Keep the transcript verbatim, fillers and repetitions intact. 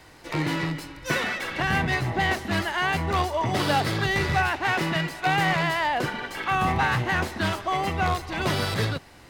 Time is passing, I grow older, things are happening fast. All I have to hold on to is the